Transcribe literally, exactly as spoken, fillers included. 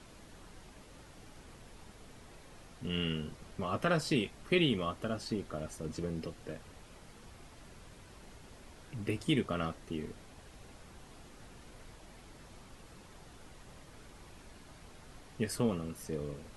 うん。まあ新しい、フェリーも新しいからさ、自分にとって。できるかなっていう。いや、そうなんですよ。